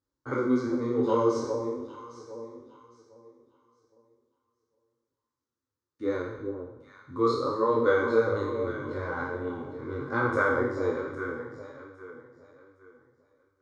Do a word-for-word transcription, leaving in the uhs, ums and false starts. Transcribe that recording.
إحنا بنبقى زهقانين وخلاص. جامد. الجزء الرابع ده من يعني من أمتع الأجزاء.